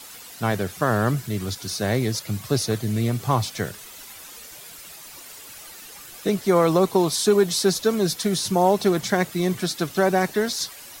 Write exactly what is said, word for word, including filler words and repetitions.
Neither firm, needless to say, is complicit in the imposture. Think your local sewage system is too small to attract the interest of threat actors?